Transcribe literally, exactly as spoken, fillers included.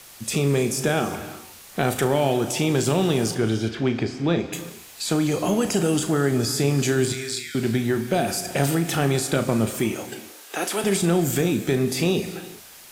teammates down. After all, a team is only as good as its weakest link. So you owe it to those wearing the same jersey as you to be your best every time you step on the field. That's why there's no vape in team.